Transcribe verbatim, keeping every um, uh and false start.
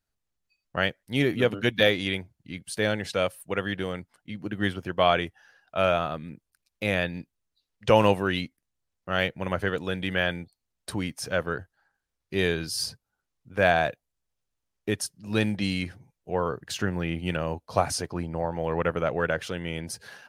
right? You you have a good day eating, you stay on your stuff, whatever you're doing, eat what agrees with your body, um, and don't overeat, right? One of my favorite Lindy Man tweets ever is that it's Lindy or extremely, you know, classically normal or whatever that word actually means.